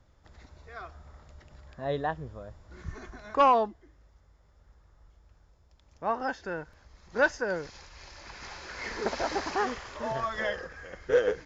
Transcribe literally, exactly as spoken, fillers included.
Yeah. How are you laughing for? Kom! Wel rustig! Rustig! Oh, kijk!